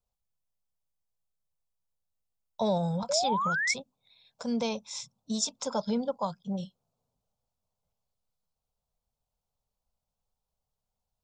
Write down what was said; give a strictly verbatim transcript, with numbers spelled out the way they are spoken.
어, 확실히 그렇지. 근데 이집트가 더 힘들 것 같긴 해.